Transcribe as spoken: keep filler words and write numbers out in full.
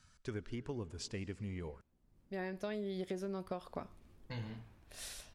To the people of the state of New York. Mais en même temps, il résonne encore, quoi. Mm-hmm.